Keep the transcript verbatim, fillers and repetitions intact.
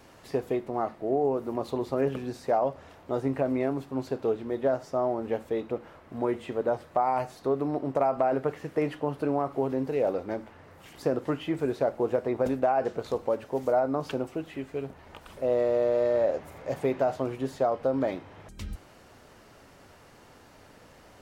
ser feito um acordo, uma solução extrajudicial, nós encaminhamos para um setor de mediação, onde é feito uma oitiva das partes, todo um trabalho para que se tente construir um acordo entre elas, né? Sendo frutífero, esse acordo já tem validade, a pessoa pode cobrar, não sendo frutífero, é, é feita a ação judicial também.